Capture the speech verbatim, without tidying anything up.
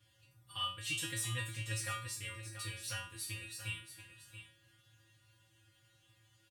Um, but she took a significant discount to stay with to sign with this Phoenix team.